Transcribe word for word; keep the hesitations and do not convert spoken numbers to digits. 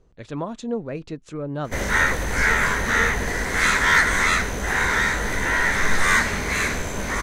Doctor Martineau waited through another.